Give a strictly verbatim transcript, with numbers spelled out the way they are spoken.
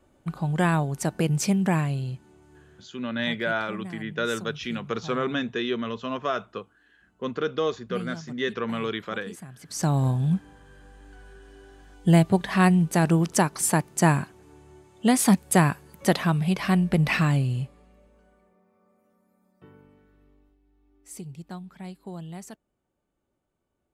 ของเราจะเป็นเช่นไร Nessuno nega l'utilità del vaccino. Personalmente io me lo sono fatto. Con tre dosi tornassi indietro me lo rifarei. สามสิบสองและพวกท่านจะรู้จักสัจจะและสัจจะจะทำให้ท่านเป็นไทยสิ่งที่ต้องใคร่ควรและ